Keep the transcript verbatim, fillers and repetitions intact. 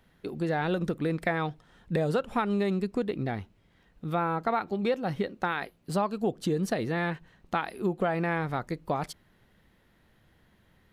cái giá lương thực lên cao đều rất hoan nghênh cái quyết định này. Và các bạn cũng biết là hiện tại do cái cuộc chiến xảy ra tại Ukraine và cái quá